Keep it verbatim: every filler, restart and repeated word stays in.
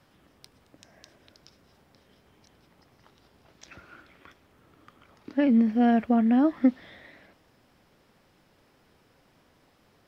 Put in the third one now.